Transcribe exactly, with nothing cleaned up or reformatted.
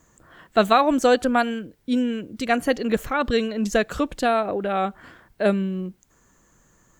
Weil warum sollte man ihn die ganze Zeit in Gefahr bringen in dieser Krypta oder ähm,